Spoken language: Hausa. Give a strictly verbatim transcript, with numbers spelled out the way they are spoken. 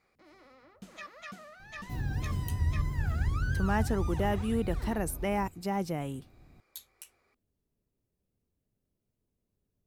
Tumatir guda biyu da karas ɗaya jajaye.